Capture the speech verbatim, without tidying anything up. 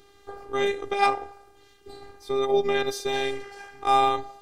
right about. So the old man is saying, um,